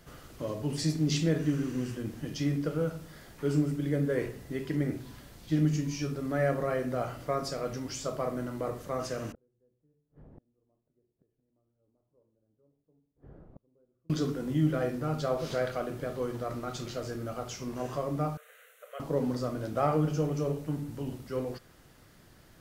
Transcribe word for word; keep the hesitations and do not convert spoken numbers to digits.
Бұл сіздің ишмердүүлігіңіздің жиынтығы. Өзіңіз білгендей, эки миң жыйырма үчүнчү жылдың ноябрь айында Францияға жұмыш сапарменен барып, Францияның жылдың июль айында Жайкы Олимпиада ойындарының ачылыш аземіне катышуунун алкагында Макрон мырза менен дагы бир жолу жолуктум. Бул жолугуш